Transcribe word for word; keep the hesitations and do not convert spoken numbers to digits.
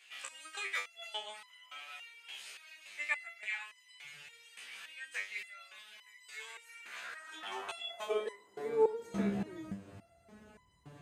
都有喎，呢間係咩啊？呢間就叫做